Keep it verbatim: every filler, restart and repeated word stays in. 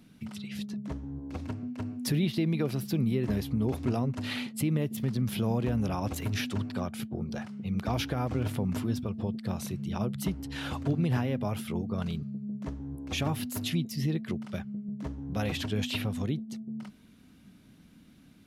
betrifft. Zur Einstimmung auf das Turnier in unserem Nachbarland sind wir jetzt mit dem Florian Ratz in Stuttgart verbunden, im Gastgeber vom Fußball-Podcast «City Halbzeit», und wir haben ein paar Fragen an ihn. Schafft es die Schweiz aus ihrer Gruppe? Wer ist der grösste Favorit?